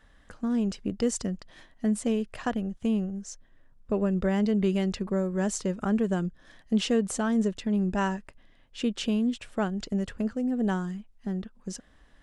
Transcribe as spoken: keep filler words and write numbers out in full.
inclined to be distant and say cutting things, but when Brandon began to grow restive under them and showed signs of turning back, she changed front in the twinkling of an eye and was